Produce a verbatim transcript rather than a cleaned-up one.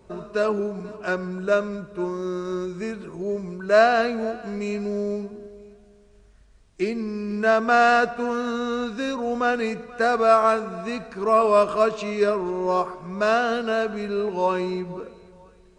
أم لم تنذرهم لا يؤمنون إنما تنذر من اتبع الذكر وخشي الرحمن بالغيب